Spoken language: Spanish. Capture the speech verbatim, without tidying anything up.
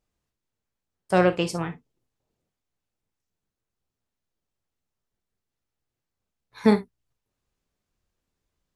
todo lo que hizo mal.